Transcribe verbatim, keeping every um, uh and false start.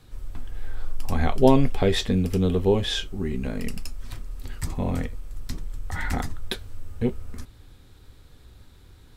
Hi-hat one, paste in the vanilla voice, rename. Hi-hat. Yep.